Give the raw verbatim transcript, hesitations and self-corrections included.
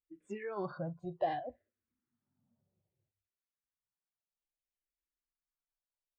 鸡肉和鸡蛋。